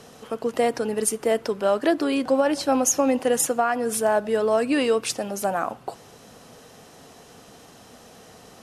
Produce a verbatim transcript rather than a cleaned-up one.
Fakulteta Univerziteta u Beogradu i govorit ću vam o svom interesovanju za biologiju i uopšteno za nauku.